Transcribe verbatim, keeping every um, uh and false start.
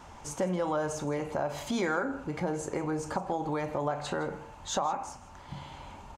stimulus with uh, fear because it was coupled with electroshocks.